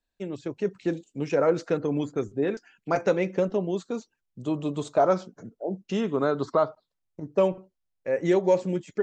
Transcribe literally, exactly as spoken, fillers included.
não sei o quê, porque no geral eles cantam músicas deles, mas também cantam músicas do, do, dos caras antigos, né, dos clássicos. Então, é, e eu gosto muito de